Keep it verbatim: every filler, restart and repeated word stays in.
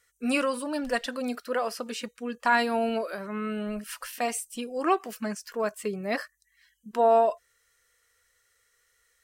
nie rozumiem, dlaczego niektóre osoby się pultają w kwestii urlopów menstruacyjnych, bo